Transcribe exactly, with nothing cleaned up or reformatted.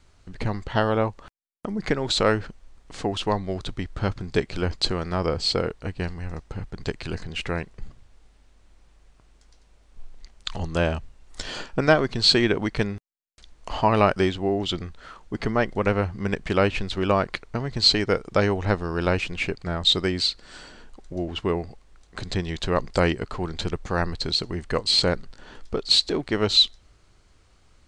become parallel, and we can also force one wall to be perpendicular to another. So again, we have a perpendicular constraint on there. And now we can see that we can highlight these walls and we can make whatever manipulations we like, and we can see that they all have a relationship now. So these walls will continue to update according to the parameters that we've got set, but still give us